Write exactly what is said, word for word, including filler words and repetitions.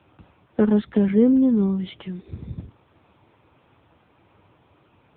расскажи мне новости